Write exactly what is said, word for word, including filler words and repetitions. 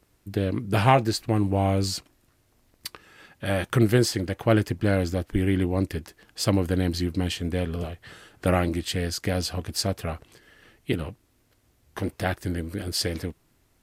The, the hardest one was uh, convincing the quality players that we really wanted. Some of the names you've mentioned there, like the Rangiches, Gazhok, et cetera. You know, contacting them and saying to